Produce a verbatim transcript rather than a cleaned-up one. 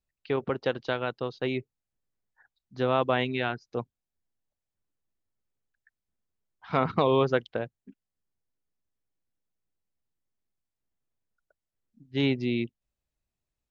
के ऊपर चर्चा का तो सही जवाब आएंगे आज तो। हाँ हो सकता है। जी जी।